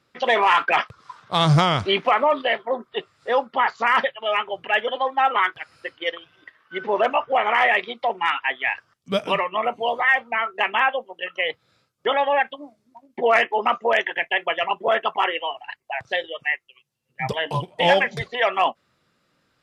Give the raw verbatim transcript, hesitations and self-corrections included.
vaca. Ajá. Y para no sé, es un pasaje que me van a comprar. Yo le doy una vaca si te quieren. Y podemos cuadrar y allí tomar allá. Be Pero no le puedo dar más ganado porque es que yo le doy a tú un puerco, una puerca que tengo allá, una puerca paridora, para ser honesto. Dígame si sí o no.